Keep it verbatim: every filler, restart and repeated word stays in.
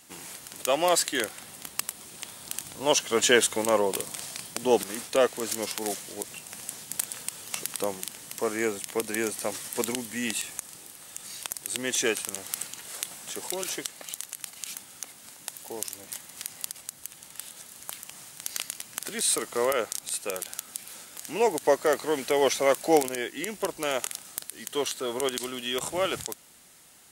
В Дамаске нож карачаевского народа. Удобно. И так возьмешь в руку. Вот. Чтобы там порезать, подрезать, там подрубить. Замечательно. Чехольчик кожаный. триста сороковая сталь. Много пока, кроме того, что раковная и импортная, и то, что вроде бы люди ее хвалят,